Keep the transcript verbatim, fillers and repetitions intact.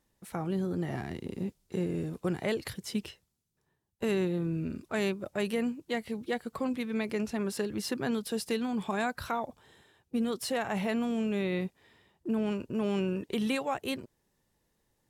Fagligheden er øh, øh, under al kritik. Øh, og, jeg, og igen, jeg kan, jeg kan kun blive ved med at gentage mig selv. Vi er simpelthen nødt til at stille nogle højere krav. Vi er nødt til at have nogle, øh, nogle, nogle elever ind